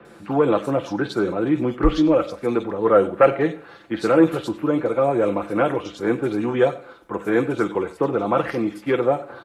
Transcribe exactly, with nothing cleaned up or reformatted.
Estuvo en la zona sureste de Madrid, muy próximo a la estación depuradora de Butarque, y será la infraestructura encargada de almacenar los excedentes de lluvia procedentes del colector de la margen izquierda